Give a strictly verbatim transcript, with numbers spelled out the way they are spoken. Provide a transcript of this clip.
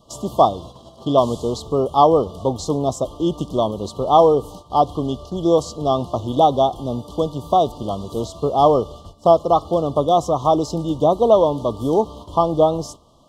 sixty-five kilometers per hour. Bagsong nasa eighty kilometers per hour at kumikilos ng pahilaga ng twenty-five kilometers per hour. Sa track po ng Pag-asa, halos hindi gagalaw ang bagyo hanggang